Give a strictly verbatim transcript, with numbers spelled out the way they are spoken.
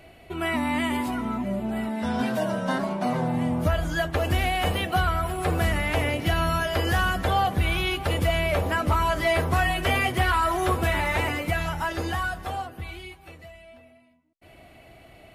फर्ज अपने निभाऊं मैं, या अल्लाह तौफीक दे, नमाज़े पढ़ने जाऊं मैं, या अल्लाह तौफीक दे।